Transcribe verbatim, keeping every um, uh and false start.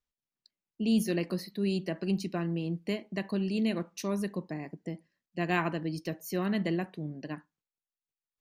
L'isola è costituita principalmente da colline rocciose coperte da rara vegetazione della tundra.